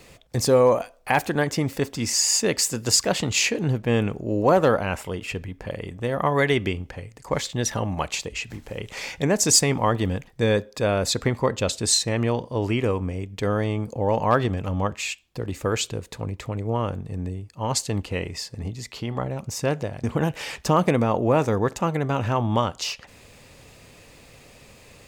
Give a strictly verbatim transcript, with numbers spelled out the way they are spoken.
And so after nineteen fifty-six, the discussion shouldn't have been whether athletes should be paid. They're already being paid. The question is how much they should be paid. And that's the same argument that uh, Supreme Court Justice Samuel Alito made during oral argument on March thirty-first of twenty twenty-one in the Austin case. And he just came right out and said that. We're not talking about whether, we're talking about how much.